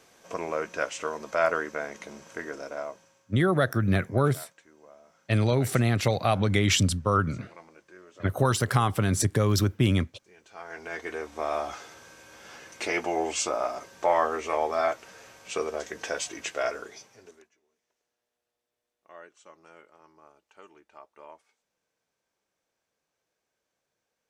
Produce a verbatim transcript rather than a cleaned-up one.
put a load tester on the battery bank and figure that out. Near record net worth and low financial obligations burden. And of course, the confidence that goes with being employed. The entire negative uh, cables, uh, bars, all that, so that I can test each battery individually. All right, so I'm, now, I'm uh, totally topped off.